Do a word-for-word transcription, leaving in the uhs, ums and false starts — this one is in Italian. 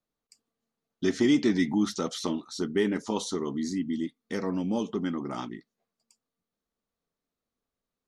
Le ferite di Gustafsson, sebbene fossero visibili, erano molto meno gravi.